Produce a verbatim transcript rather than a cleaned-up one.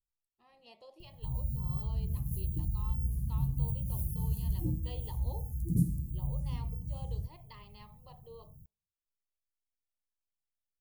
À, nhà tôi thích ăn lẩu, trời ơi, đặc biệt là con con tôi với chồng tôi nha, là một cây lẩu. Lẩu nào cũng chơi được hết, đài nào cũng bật được.